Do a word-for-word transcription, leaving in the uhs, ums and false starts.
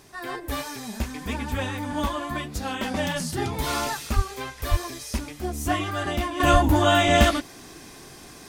Make a dragon wanna retire and say my name, you know who I am.